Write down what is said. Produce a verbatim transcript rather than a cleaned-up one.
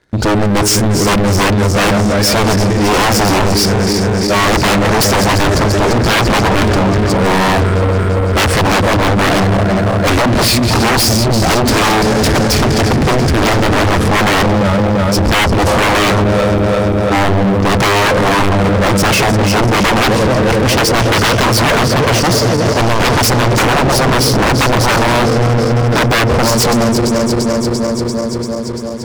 Und in den letzten Jahren sagen wir sagen, da ist ja die Oase, da ist ein Muster, das ist das Unterhaltsproblem und davon haben wir ein erheblich großen Anteil der Punkte, die wir da vorne haben, zum Beispiel vorne, da da als er schon schon geschossen hat, das hat so erst abgeschlossen, aber das ist immer vor, besonders, besonders, aber bei Positionen